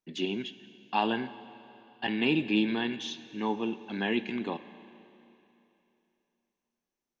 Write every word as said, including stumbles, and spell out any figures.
James Allen, and Neil Gaiman's novel American Gods.